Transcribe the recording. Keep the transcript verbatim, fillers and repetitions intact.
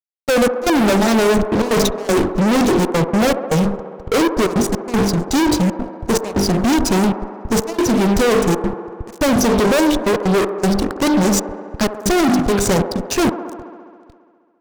So the thing that I know which I immediately automatically includes the sense of duty, the sense of beauty, the sense of utility, the sense of devotion and realistic goodness, and the scientific sense of truth.